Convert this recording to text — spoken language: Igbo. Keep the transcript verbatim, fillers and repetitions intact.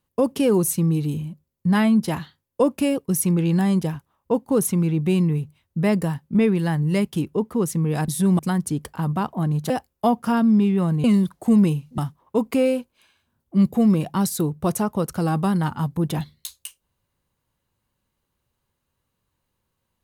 oke osimiri Niger, oke osimiri Niger, oke osimiri Benue, Berger, Maryland, Lekki, oke osimiri Azuma, Atlantic, Aba, Onitsha, Ọka mmiri Onitsha, nkume ma oke nkume Aso, Port Harcourt, Calabar na Abuja.